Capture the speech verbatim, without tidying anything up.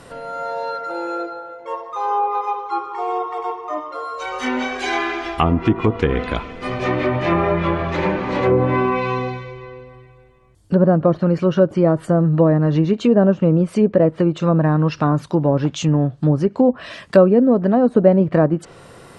Anticoteca. Dobar dan, poštovani slušalci, ja sam Bojana Žižić i u današnjoj emisiji predstavit ću vam ranu špansku božićnu muziku kao jednu od najosobenijih tradicija